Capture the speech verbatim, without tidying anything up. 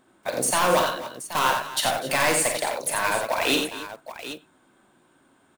長沙灣發長街食油炸鬼